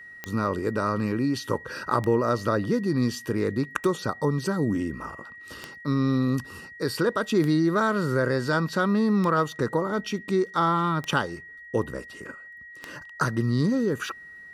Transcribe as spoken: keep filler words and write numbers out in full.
Znal jedálny lístok a bol azda jediný z triedy, kto sa oň zaujímal. Mm, slepačí vývar s rezancami, moravské koláčiky a čaj, odvetil. Ak nie je v škole